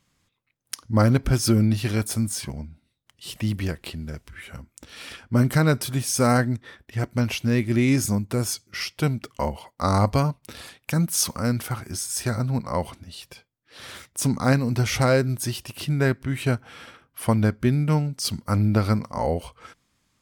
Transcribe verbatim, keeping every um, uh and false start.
Meine persönliche Rezension. Ich liebe ja Kinderbücher. Man kann natürlich sagen, die hat man schnell gelesen und das stimmt auch, aber ganz so einfach ist es ja nun auch nicht. Zum einen unterscheiden sich die Kinderbücher von der Bindung, zum anderen auch